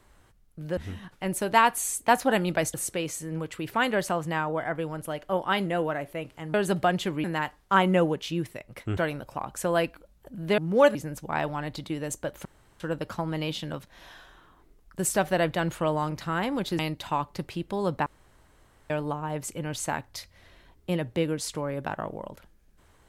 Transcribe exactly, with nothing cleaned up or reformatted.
The, mm-hmm. And so that's that's what I mean by the space in which we find ourselves now, where everyone's like, oh, I know what I think. And there's a bunch of reasons that I know what you think mm-hmm. starting the clock. So like there are more reasons why I wanted to do this, but for sort of the culmination of the stuff that I've done for a long time, which is try and talk to people about their lives intersect in a bigger story about our world.